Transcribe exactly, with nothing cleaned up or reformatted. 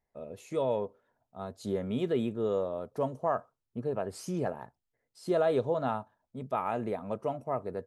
呃需要啊、解谜的一个砖块儿，你可以把它吸下来。吸下来以后呢，你把两个砖块儿给它